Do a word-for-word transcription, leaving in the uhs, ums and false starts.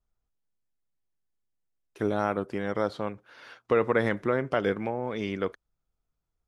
Claro, tiene razón. Pero por ejemplo, en Palermo y lo